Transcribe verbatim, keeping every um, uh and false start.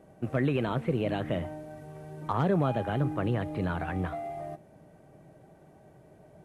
பள்ளியின் ஆசிரியராக ஆறு மாத காலம் பணியாற்றினார் அண்ணா.